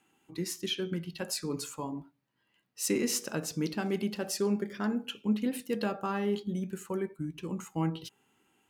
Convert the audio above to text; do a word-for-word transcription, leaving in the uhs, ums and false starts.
buddhistische Meditationsform. Sie ist als Metta-Meditation bekannt und hilft dir dabei, liebevolle Güte und Freundlichkeit